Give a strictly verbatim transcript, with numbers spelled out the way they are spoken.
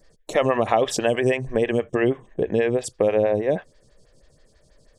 camera in my house and everything made him a brew. A bit nervous, but uh, yeah.